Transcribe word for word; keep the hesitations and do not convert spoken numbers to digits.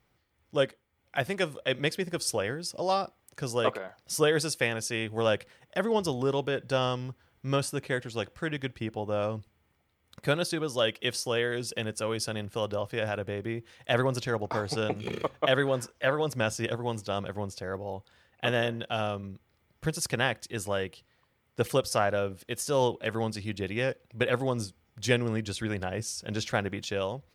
like I think of it makes me think of Slayers a lot because like okay. Slayers is fantasy where like everyone's a little bit dumb. Most of the characters are like pretty good people though. Konosuba is like if Slayers and It's Always Sunny in Philadelphia had a baby. Everyone's a terrible person. everyone's everyone's messy. Everyone's dumb. Everyone's terrible. And then um, Princess Connect is like the flip side of it's still everyone's a huge idiot, but everyone's genuinely just really nice and just trying to be chill.